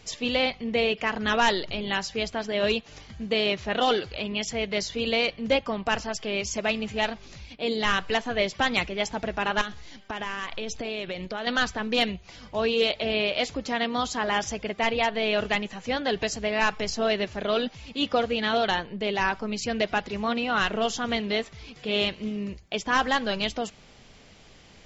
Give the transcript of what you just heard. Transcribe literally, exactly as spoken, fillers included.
Desfile de carnaval en las fiestas de hoy de Ferrol, en ese desfile de comparsas que se va a iniciar en la Plaza de España, que ya está preparada para este evento. Además, también hoy eh, escucharemos a la secretaria de organización del P S D G P S O E de Ferrol y coordinadora de la Comisión de Patrimonio, a Rosa Méndez, que mm, está hablando en estos